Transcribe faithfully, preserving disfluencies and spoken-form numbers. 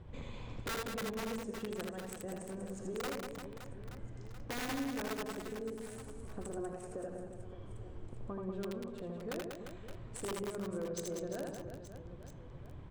Oyuncu çünkü seviyorum böyle şeyleri.